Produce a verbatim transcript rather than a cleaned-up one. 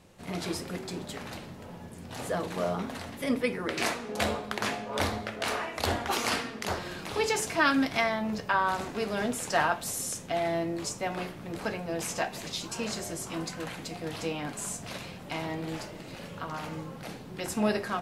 and she's a good teacher. So, uh, it's invigorating. We just come and um, we learn steps, and then we've been putting those steps that she teaches us into a particular dance, and um, it's more the